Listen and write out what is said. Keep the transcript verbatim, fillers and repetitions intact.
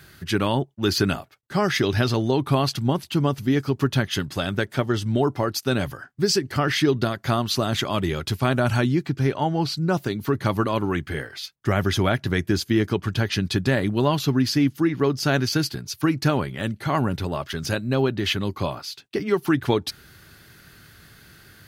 Janelle, listen up. CarShield has a low-cost month-to-month vehicle protection plan that covers more parts than ever. Visit carshield.com slash audio to find out how you could pay almost nothing for covered auto repairs. Drivers who activate this vehicle protection today will also receive free roadside assistance, free towing, and car rental options at no additional cost. Get your free quote